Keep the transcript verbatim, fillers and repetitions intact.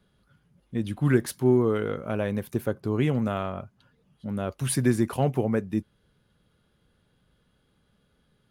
Et du coup, l'expo euh, à la N F T Factory, on a, on a poussé des écrans pour mettre des